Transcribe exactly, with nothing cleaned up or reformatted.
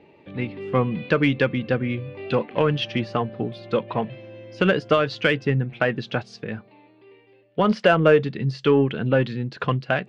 from w w w dot orange tree samples dot com. So let's dive straight in and play the Stratosphere. Once downloaded, installed and loaded into Kontakt,